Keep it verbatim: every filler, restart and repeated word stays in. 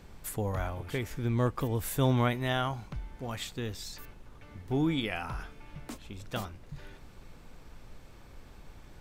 Four hours. Okay, through the Merkle of film right now. Watch this. Booyah. She's done.